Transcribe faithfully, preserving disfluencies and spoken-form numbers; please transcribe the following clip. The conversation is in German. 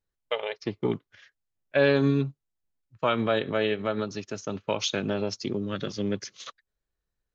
richtig gut. Ähm, Vor allem, weil, weil, weil man sich das dann vorstellt, ne, dass die Oma da so mit